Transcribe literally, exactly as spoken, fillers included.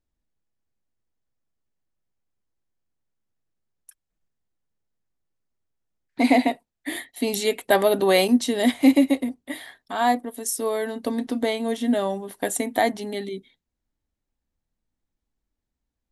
Fingia que estava doente, né? Ai, professor, não tô muito bem hoje não. Vou ficar sentadinha ali.